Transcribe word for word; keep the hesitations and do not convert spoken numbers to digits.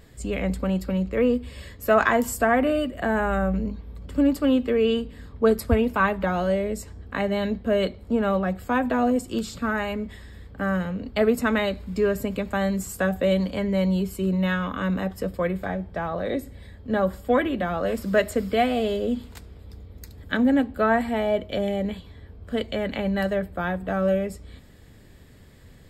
year in twenty twenty-three. So I started um, twenty twenty-three with twenty-five dollars. I then put, you know, like five dollars each time. Um, every time I do a sinking funds stuff in, and then you see now I'm up to forty-five dollars. No, forty dollars. But today I'm gonna go ahead and put in another five dollars.